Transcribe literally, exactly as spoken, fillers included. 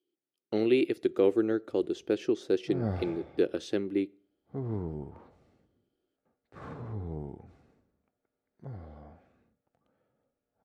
Only if the governor called a special session in the assembly. Ooh. Ooh. Oh.